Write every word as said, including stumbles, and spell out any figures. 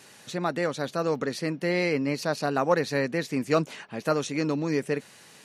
José Mateos ha estado presente en esas labores de extinción, ha estado siguiendo muy de cerca